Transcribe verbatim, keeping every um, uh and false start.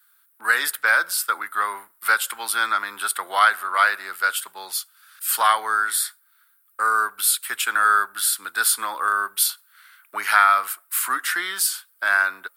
raised beds that we grow vegetables in. I mean, just a wide variety of vegetables, flowers, herbs, kitchen herbs, medicinal herbs. We have fruit trees and